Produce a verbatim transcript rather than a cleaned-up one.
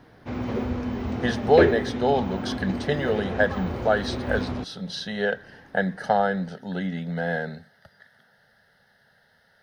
His boy next door looks continually had him placed as the sincere and kind leading man.